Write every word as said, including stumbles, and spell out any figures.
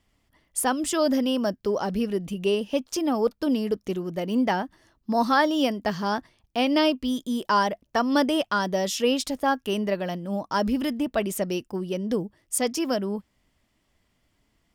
ಸಂಶೋಧನೆ ಮತ್ತು ಅಭಿವೃದ್ಧಿಗೆ ಹೆಚ್ಚಿನ ಒತ್ತು ನೀಡುತ್ತಿರುವುದರಿಂದ ಮೊಹಾಲಿಯಂತಹ N I P E R ತಮ್ಮದೇ ಆದ ಶ್ರೇಷ್ಠತಾ ಕೇಂದ್ರಗಳನ್ನು ಅಭಿವೃದ್ಧಿಪಡಿಸಬೇಕು ಎಂದು ಸಚಿವರು